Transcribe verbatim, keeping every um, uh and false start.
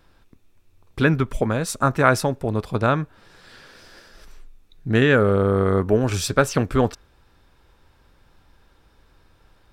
pleine de promesses, intéressante pour Notre-Dame. Mais euh, bon, je ne sais pas si on peut en